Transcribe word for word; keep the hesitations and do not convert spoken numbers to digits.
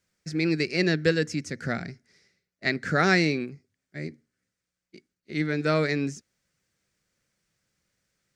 meaning the inability to cry. And crying, right, even though in